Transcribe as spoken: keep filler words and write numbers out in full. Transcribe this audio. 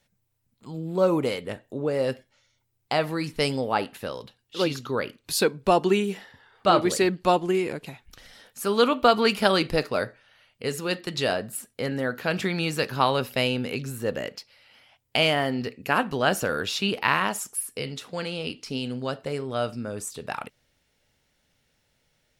loaded with everything light-filled. She's like, great. So bubbly? Bubbly. We say bubbly? Okay. So little bubbly Kellie Pickler is with the Judds in their Country Music Hall of Fame exhibit. And God bless her, she asks in twenty eighteen what they love most about it.